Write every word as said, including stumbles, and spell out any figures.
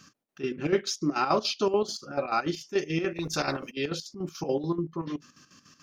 Den höchsten Ausstoß erreichte er in seinem ersten vollen Produkt.